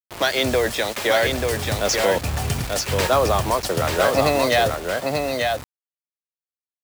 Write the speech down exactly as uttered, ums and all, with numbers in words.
My indoor junkyard. My indoor junkyard. That's cool. That's cool. That was off Monster Garage, right? That was mm-hmm, off Monster yeah. Garage, right? Mm-hmm, yeah.